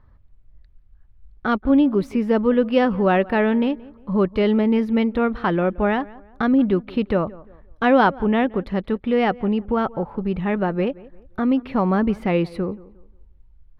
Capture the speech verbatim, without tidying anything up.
আপুনি গুচি যাবলগীয়া হোৱাৰ কাৰণে হোটেল মেনেজমেণ্টৰ ফালৰ পৰা আমি দুঃখিত আৰু আপোনাৰ কোঠাটোক লৈ আপুনি পোৱা অসুবিধাৰ বাবে আমি ক্ষমা বিচাৰিছোঁ।